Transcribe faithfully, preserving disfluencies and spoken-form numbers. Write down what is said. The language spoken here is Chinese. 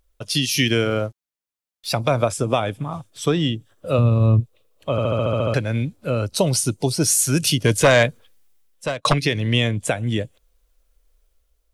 继续的想办法 survive 嘛，所以呃呃，可能呃，纵使不是实体的在在空间里面展演。